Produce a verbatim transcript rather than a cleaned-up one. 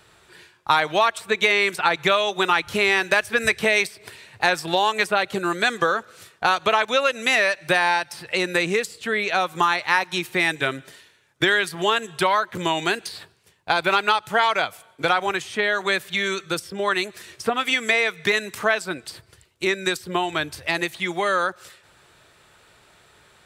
I watch the games. I go when I can. That's been the case as long as I can remember. Uh, but I will admit that in the history of my Aggie fandom, there is one dark moment uh, that I'm not proud of, that I want to share with you this morning. Some of you may have been present in this moment, and if you were,